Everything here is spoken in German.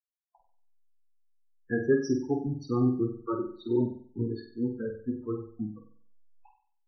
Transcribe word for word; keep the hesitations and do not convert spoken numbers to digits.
Ersetze Gruppenzwang durch Tradition und es geht gleich viel positiver.